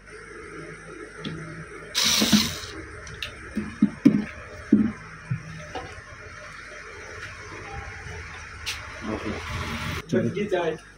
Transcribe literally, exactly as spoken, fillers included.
Good day.